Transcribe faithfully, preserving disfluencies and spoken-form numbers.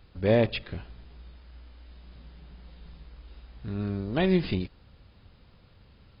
diabética. Hum, mas enfim.